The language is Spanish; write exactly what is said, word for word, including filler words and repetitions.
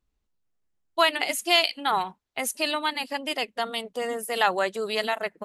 Bueno, es que no, es que lo manejan directamente desde el agua lluvia, la